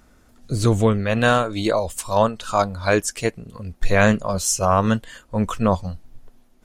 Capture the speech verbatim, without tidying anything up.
Sowohl Männer wie auch Frauen tragen Halsketten und Perlen aus Samen und Knochen.